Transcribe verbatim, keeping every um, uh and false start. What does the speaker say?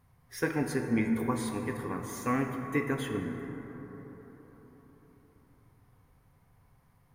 cinquante-sept mille trois cent quatre-vingt-cinq Tétart-sur-Nil